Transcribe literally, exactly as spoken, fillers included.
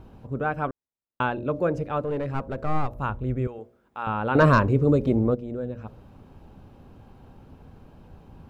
ขอบคุณมากครับรบกวนเช็คเอาท์ตรงนี้นะครับแล้วก็ฝากรีวิวร้านอาหารที่เพิ่งไปกินเมื่อกี้ด้วยนะครับ